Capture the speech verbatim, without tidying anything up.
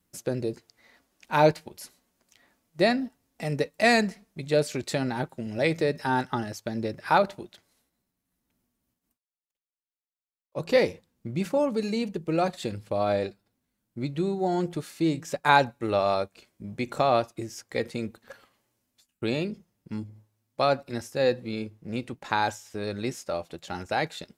suspended outputs. Then in the end, we just return accumulated and unexpended output. Okay, before we leave the blockchain file, we do want to fix add block because it's getting string, but instead we need to pass the list of the transaction.